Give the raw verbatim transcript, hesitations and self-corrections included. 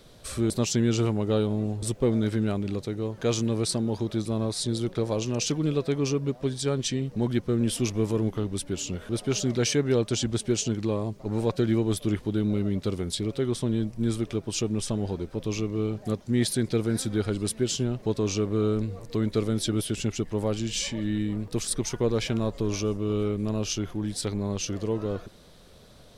w znacznej mierze wymagają zupełnej wymiany, dlatego każdy nowy samochód jest dla nas niezwykle ważny, a szczególnie dlatego, żeby policjanci mogli pełnić służbę w warunkach bezpiecznych. Bezpiecznych dla siebie, ale też i bezpiecznych dla obywateli, wobec których podejmujemy interwencje. Do tego są nie, niezwykle potrzebne samochody, po to, żeby na miejsce interwencji dojechać bezpiecznie, po to, żeby tą interwencję bezpiecznie przeprowadzić i to wszystko przekłada się na to, żeby na naszych ulicach, na naszych drogach